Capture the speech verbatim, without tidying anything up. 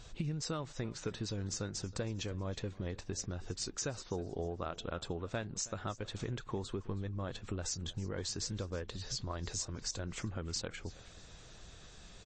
He himself thinks that his own sense of danger might have made this method successful, or that, at all events, the habit of intercourse with women might have lessened neurosis and diverted his mind to some extent from homosexual